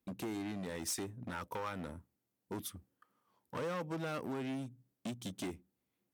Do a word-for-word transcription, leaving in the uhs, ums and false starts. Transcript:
nke iri na ise na-akọwa na otu onye ọbụla nwere ikike